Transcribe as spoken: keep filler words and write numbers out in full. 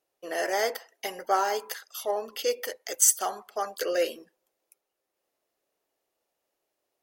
In a red and white home kit at Stompond Lane.